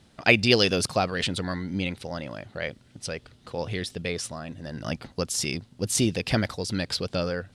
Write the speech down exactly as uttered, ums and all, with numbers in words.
ideally those collaborations are more meaningful anyway, right? It's like, cool, here's the baseline, and then like let's see let's see the chemicals mix with other